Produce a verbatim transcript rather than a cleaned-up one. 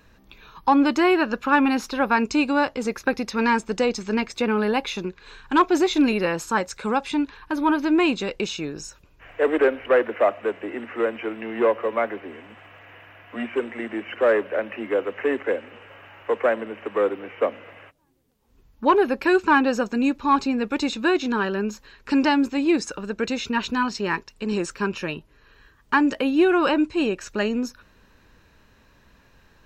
On the day that the Prime Minister of Antigua is expected to announce the date of the next general election, an opposition leader cites corruption as one of the major issues. Evidenced by the fact that the influential New Yorker magazine recently described Antigua as a playpen for Prime Minister Byrd and his son. One of the co-founders of the new party in the British Virgin Islands condemns the use of the British Nationality Act in his country. And a Euro M P explains